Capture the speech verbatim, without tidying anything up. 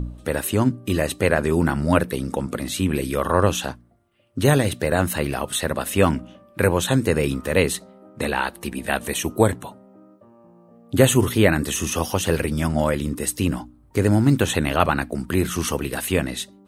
desesperación y la espera de una muerte incomprensible y horrorosa, ya la esperanza y la observación, rebosante de interés, de la actividad de su cuerpo. Ya surgían ante sus ojos el riñón o el intestino, que de momento se negaban a cumplir sus obligaciones